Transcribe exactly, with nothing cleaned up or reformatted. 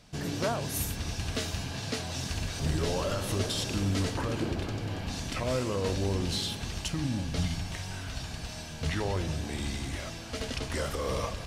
Gross. Your efforts do you credit. Tyler was too weak. Join me. Together,